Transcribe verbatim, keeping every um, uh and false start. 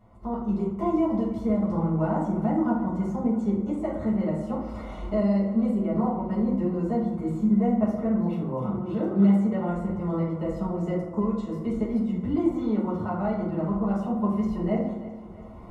Il est tailleur de pierre dans l'Oise, il va nous raconter son métier et cette révélation, euh, mais également en compagnie de nos invités. Sylvaine Pasquale, bonjour. Bonjour. Merci d'avoir accepté mon invitation. Vous êtes coach, spécialiste du plaisir au travail et de la reconversion professionnelle.